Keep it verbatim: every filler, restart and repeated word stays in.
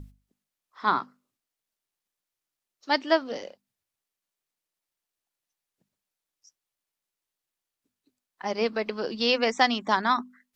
हाँ, मतलब अरे बट ये वैसा नहीं था ना।